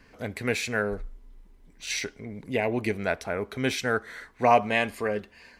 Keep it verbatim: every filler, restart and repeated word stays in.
and Commissioner, yeah, we'll give him that title, Commissioner Rob Manfred